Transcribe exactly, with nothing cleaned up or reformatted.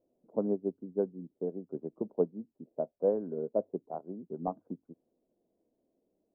Premiers épisodes d'une série que j'ai coproduite qui s'appelle Passer Paris de Marc Fitous.